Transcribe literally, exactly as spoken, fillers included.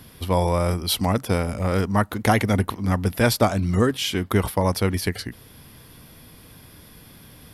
Dat is wel uh, smart. Uh, uh, maar kijken naar, de, naar Bethesda en merch, uh, kun je gevallen uit zo die sexy.